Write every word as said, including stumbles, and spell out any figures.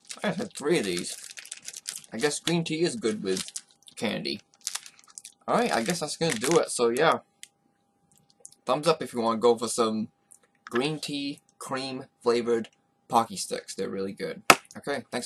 I had three of these. I guess green tea is good with candy. Alright, I guess that's gonna do it. So yeah, thumbs up if you want to go for some green tea cream flavored Pocky Sticks. They're really good. Okay, thanks.